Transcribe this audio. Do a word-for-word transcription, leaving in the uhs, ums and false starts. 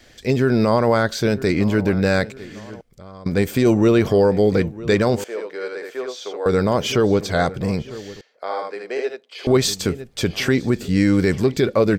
injured in an auto accident. They injured their neck. Um, they feel really horrible. They they don't feel good. They feel sore. They're not sure what's happening. Uh, they've made a choice to, to treat with you. They've looked at other